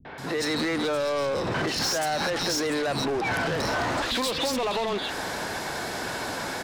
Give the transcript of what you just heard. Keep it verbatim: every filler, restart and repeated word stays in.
Ripeto, questa testa della botte. Sullo sfondo la Polonz.